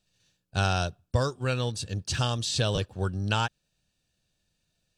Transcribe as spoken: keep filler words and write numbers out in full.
Uh, Burt Reynolds and Tom Selleck were not